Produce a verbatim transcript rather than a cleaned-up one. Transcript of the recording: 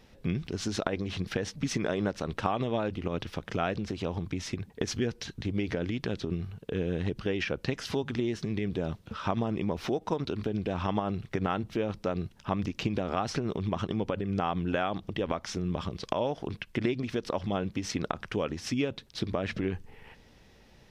Das ist eigentlich ein Fest, ein bisschen erinnert es an Karneval, die Leute verkleiden sich auch ein bisschen. Es wird die Megalit, also ein äh, hebräischer Text vorgelesen, in dem der Haman immer vorkommt, und wenn der Haman genannt wird, dann haben die Kinder Rasseln und machen immer bei dem Namen Lärm, und die Erwachsenen machen es auch, und gelegentlich wird es auch mal ein bisschen aktualisiert, zum Beispiel